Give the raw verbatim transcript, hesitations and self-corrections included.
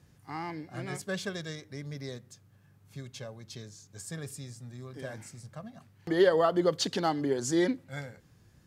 Um, and especially the, the immediate future, which is the silly season, the Yuletide yeah. season coming up. Yeah, we're big up chicken and beer, Zane. Yeah.